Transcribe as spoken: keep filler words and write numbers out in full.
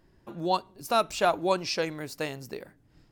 one, it's not pshat, one shomer stands there.